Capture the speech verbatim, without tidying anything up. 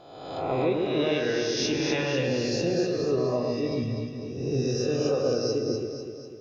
A week later, she found him in the center of Disney, in the center of the city.